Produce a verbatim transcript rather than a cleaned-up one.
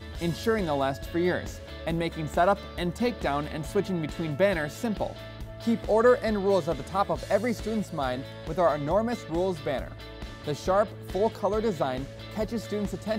ensuring they'll last for years, and making setup and takedown and switching between banners simple. Keep order and rules at the top of every student's mind with our enormous rules banner. The sharp, full-color design catches students' attention